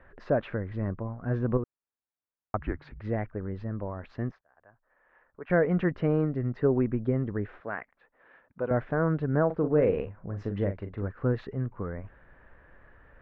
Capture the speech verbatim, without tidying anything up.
Such, for example, as the belief that objects exactly resemble our sense data, which are entertained until we begin to reflect, but are found to melt away when subjected to a close inquiry.